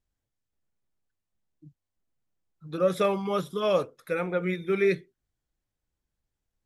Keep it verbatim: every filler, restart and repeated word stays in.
دراسة ومواصلات، كلام جميل. دول ايه؟